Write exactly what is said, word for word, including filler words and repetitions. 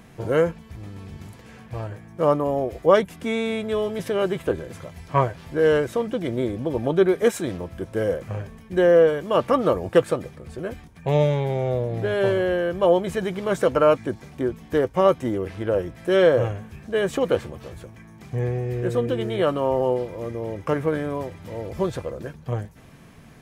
ね。はい、あのワイキキにお店ができたじゃないですか。はい、でその時に僕モデル エス に乗ってて、はい、でまあ単なるお客さんだったんですよね。で、まあ、お店できましたからって言ってパーティーを開いて、はい、で招待してもらったんですよ。でその時にあのあのカリフォルニアの本社からね、はい、